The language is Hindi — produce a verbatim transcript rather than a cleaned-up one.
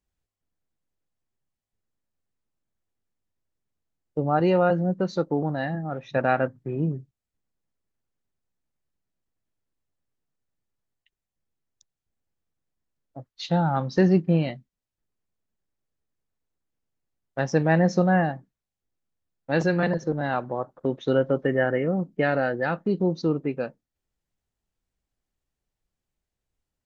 तुम्हारी आवाज में तो सुकून है और शरारत भी। अच्छा, हमसे सीखी है। वैसे मैंने सुना है वैसे मैंने सुना है आप बहुत खूबसूरत होते जा रही हो। क्या राज है आपकी खूबसूरती का?